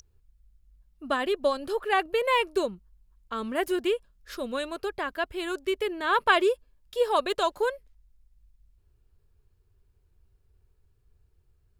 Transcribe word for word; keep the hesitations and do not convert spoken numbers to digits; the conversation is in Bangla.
বাড়ি বন্ধক রাখবে না একদম। আমরা যদি সময়মতো টাকা ফেরত দিতে না পারি কী হবে তখন?